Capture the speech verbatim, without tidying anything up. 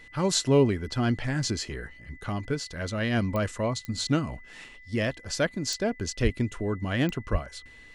How slowly the time passes here, encompassed as I am by frost and snow, yet a second step is taken toward my enterprise.